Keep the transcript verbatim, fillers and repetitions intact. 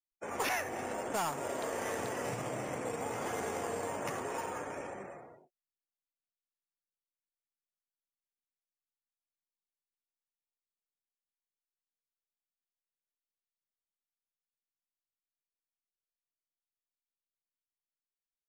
Tá.